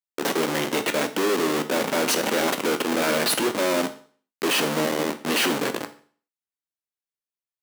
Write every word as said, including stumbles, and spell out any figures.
فرمه یک و دو رو در فلسفه افلاطون و ارسطو هم به شما نشون بده.